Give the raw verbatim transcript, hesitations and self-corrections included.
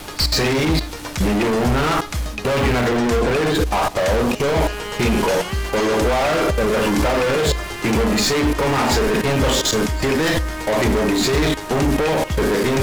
seis, me dio una, dos y una que me dio tres, hasta ocho, cinco. Con lo cual el resultado es cincuenta y seis coma setecientos sesenta y siete o cincuenta y seis punto setecientos